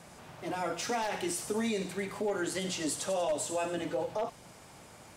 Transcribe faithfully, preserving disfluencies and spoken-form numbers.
And our track is three and three quarters inches tall, so I'm going to go up